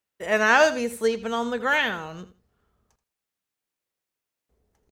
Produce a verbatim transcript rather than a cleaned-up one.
And I would be sleeping on the ground.